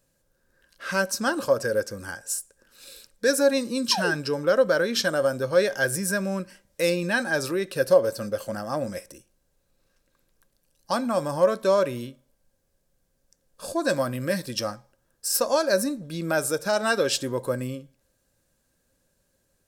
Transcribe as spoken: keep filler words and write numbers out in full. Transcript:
حتما خاطرتون هست. بذارین این چند جمله رو برای شنونده های عزیزمون عیناً از روی کتابتون بخونم. عمو مهدی، آن نامه ها رو داری؟ خودمانیم مهدی جان. سوال از این بیمزه تر نداشتی بکنی؟